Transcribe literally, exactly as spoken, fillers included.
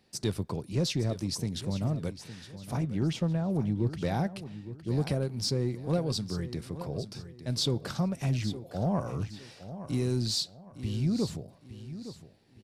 It's difficult. Yes, you have these things going on, but five years from now, when you look back, you'll look at it and say, well, that wasn't very difficult. And so come as you are is beautiful.